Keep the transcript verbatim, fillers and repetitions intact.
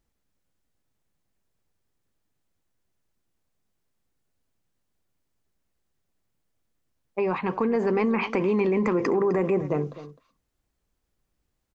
ايوه، احنا كنا زمان محتاجين اللي انت بتقوله ده جدا.